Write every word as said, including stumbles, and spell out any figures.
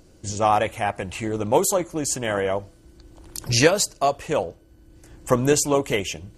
exotic happened here. The most likely scenario, just uphill from this location,